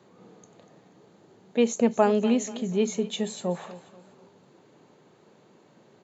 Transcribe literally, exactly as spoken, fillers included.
песня по английски десять часов